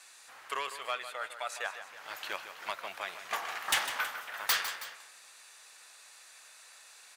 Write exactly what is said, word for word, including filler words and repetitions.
Trouxe o Vale Sorte passear. Aqui, ó, uma campainha. Aqui.